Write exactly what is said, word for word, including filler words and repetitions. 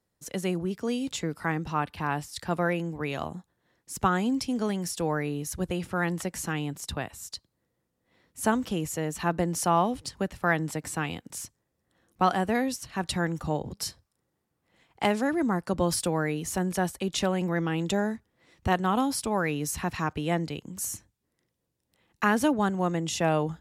is a weekly true crime podcast covering real, spine-tingling stories with a forensic science twist. Some cases have been solved with forensic science, while others have turned cold. Every remarkable story sends us a chilling reminder that not all stories have happy endings. As a one-woman show,